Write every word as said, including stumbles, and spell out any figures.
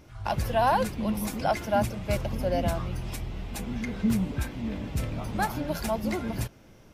أبصرات ونص الأبصرات ببيت أخته لرامي ما في مخ مضروب مخ